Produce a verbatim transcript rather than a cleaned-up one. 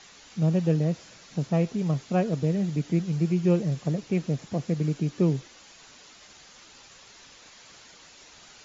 Nonetheless, society must strike a balance between individual and collective responsibility too.